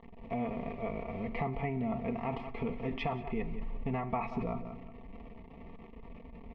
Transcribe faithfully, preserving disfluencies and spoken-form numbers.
uh, a campaigner, an advocate, a champion, an ambassador.